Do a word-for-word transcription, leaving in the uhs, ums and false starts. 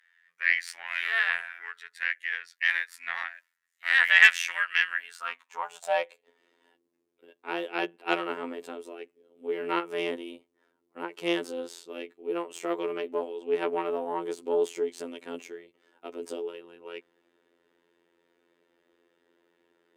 baseline yeah. of what Georgia Tech is, and it's not. Yeah, I mean, they have short memories. Like, Georgia Tech, I, I, I don't know how many times, like, we are not Vandy, we're not Kansas. Like, we don't struggle to make bowls. We have one of the longest bowl streaks in the country up until lately. Like,